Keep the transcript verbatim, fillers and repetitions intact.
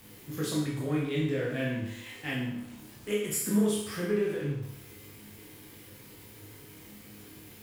for somebody going in there and and it's the most primitive and